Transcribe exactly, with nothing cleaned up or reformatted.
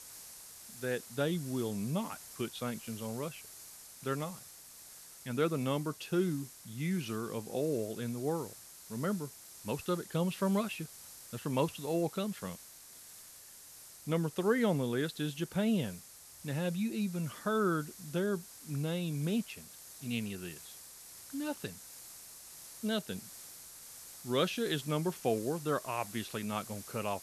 that they will not put sanctions on Russia. They're not. And they're the number two user of oil in the world. Remember, most of it comes from Russia. That's where most of the oil comes from. Number three on the list is Japan. Now, have you even heard their name mentioned in any of this? Nothing. Nothing. Russia is number four. They're obviously not going to cut off